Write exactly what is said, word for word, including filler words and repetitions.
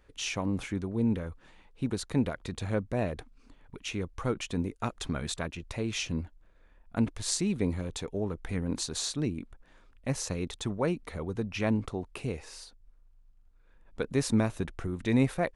It shone through the window. He was conducted to her bed, which he approached in the utmost agitation, and perceiving her to all appearance asleep, essayed to wake her with a gentle kiss. But this method proved ineffective.